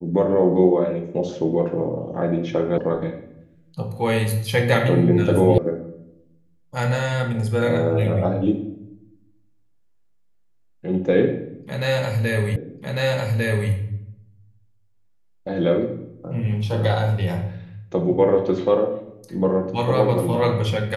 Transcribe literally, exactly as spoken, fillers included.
بره وجوه يعني، في مصر وبره عادي شغال يعني. طب كويس، بتشجع قول لي مين انت جوه في؟ ولا إيه؟ انا بالنسبه لي انا آه، اهلاوي. اهلي. انت ايه؟ انا اهلاوي. انا اهلاوي. اهلاوي. آه، مم، بشجع اهلي يعني. طب وبره بتتفرج؟ بره بره بتتفرج بتفرج ولا؟